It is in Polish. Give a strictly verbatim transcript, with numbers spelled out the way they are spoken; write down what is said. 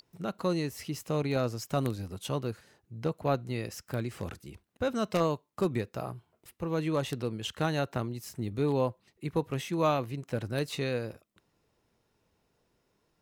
Na koniec historia ze Stanów Zjednoczonych, dokładnie z Kalifornii. Pewna to kobieta wprowadziła się do mieszkania, tam nic nie było i poprosiła w internecie